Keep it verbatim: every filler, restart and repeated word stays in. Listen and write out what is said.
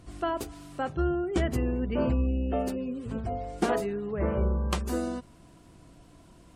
Fa fa boo ya doo dee, ba doo way.